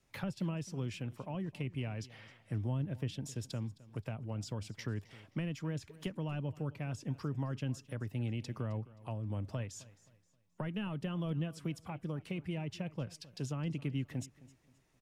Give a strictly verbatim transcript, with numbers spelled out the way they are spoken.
customized solution for all your K P Is and one efficient system with that one source of truth. Manage risk, get reliable forecasts, improve margins, everything you need to grow all in one place. Right now, download NetSuite's popular K P I checklist, designed to give you cons-